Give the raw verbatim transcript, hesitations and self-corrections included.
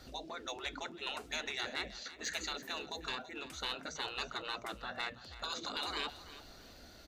वो कोई duplicate note दे दिया है, इसके चलते उनको काफी नुकसान का सामना करना पड़ता है। तो दोस्तों अगर आप